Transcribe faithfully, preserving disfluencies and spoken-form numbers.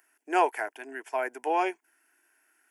"No, Captain," replied the boy.